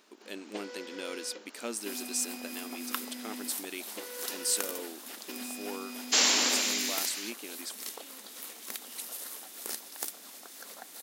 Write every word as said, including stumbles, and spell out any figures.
and one thing to note is because there's a dissent, that now means it goes to conference committee. And so for last week, you know, these